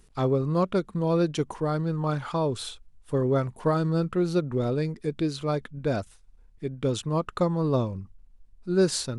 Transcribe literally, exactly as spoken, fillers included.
I will not acknowledge a crime in my house, for when crime enters a dwelling, it is like death. It does not come alone. Listen,